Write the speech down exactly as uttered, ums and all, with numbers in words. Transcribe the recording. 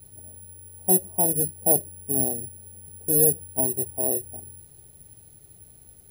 Eight hundred tribesmen appeared on the horizon.